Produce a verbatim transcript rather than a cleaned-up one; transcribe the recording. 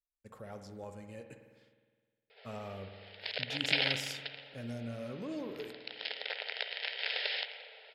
The crowd's loving it. Uh, G T S, and then a little...